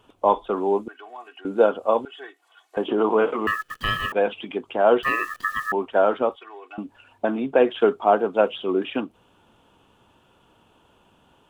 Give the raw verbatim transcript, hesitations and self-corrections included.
Boxer Road. We don't want to do that. Obviously, as you're aware, it's best to get cars, more cars off the road, and, and e-bikes are part of that solution.